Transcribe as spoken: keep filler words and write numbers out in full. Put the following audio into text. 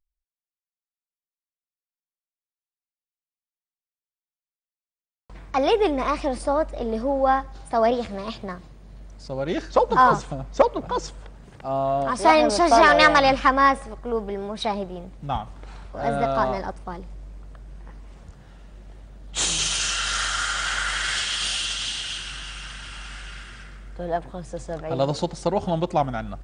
قلد لنا اخر صوت اللي هو صواريخنا احنا. صواريخ؟ صوت القصف. آه. صوت القصف آه. عشان نشجع ونعمل الحماس في قلوب المشاهدين. نعم. واصدقائنا آه. الاطفال. طيب خمسة وسبعين. هلا هذا صوت الصاروخ لما بيطلع من عندنا.